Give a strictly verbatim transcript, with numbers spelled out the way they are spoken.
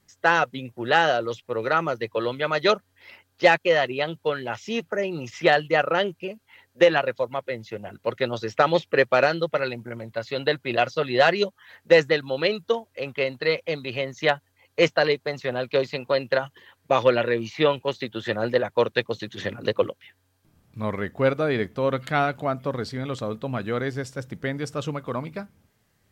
está vinculada a los programas de Colombia Mayor, ya quedarían con la cifra inicial de arranque de la reforma pensional, porque nos estamos preparando para la implementación del pilar solidario desde el momento en que entre en vigencia esta ley pensional que hoy se encuentra bajo la revisión constitucional de la Corte Constitucional de Colombia. ¿Nos recuerda, director, cada cuánto reciben los adultos mayores este estipendio, esta suma económica?